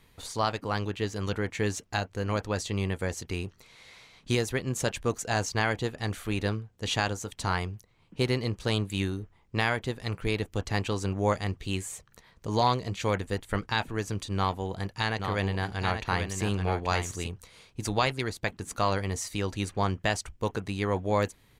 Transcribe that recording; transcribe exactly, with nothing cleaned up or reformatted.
Slavic languages and literatures at the Northwestern University. He has written such books as Narrative and Freedom, The Shadows of Time, Hidden in Plain View, Narrative and Creative Potentials in War and Peace, The Long and Short of It, From Aphorism to Novel, and Anna novel, Karenina and Our Anna Time, Seeing More Wisely. He's a widely respected scholar in his field. He's won Best Book of the Year awards